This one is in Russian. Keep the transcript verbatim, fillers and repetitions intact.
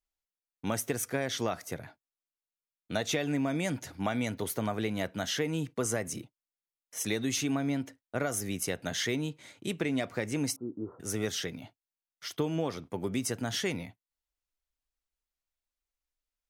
Мастерская Шлахтера. Начальный момент, момент установления отношений, позади. Следующий момент – развитие отношений и при необходимости их завершения. Что может погубить отношения?